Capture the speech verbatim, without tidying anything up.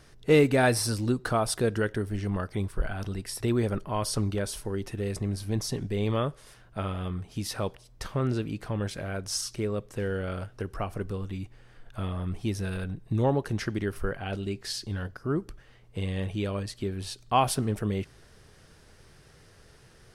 Hey guys, this is Luke Koska, Director of Visual Marketing for AdLeaks. Today we have an awesome guest for you today. His name is Vincent Bema. Um, he's helped tons of e-commerce ads scale up their uh, their profitability. Um, he's a normal contributor for AdLeaks in our group, and he always gives awesome information.